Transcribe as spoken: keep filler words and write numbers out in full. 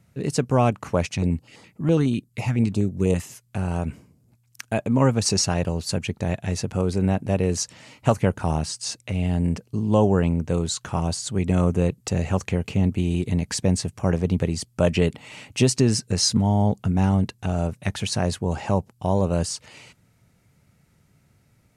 It's a broad question, really having to do with um, uh, more of a societal subject, I, I suppose, and that, that is healthcare costs and lowering those costs. We know that uh, healthcare can be an expensive part of anybody's budget, just as a small amount of exercise will help all of us.